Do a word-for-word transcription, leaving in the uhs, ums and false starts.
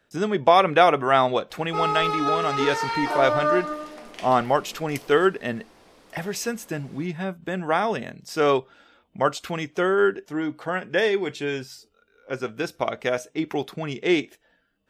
So then we bottomed out at around, what, twenty-one ninety-one on the S and P five hundred on March twenty-third. And ever since then, we have been rallying. So March twenty-third through current day, which is, as of this podcast, April twenty-eighth,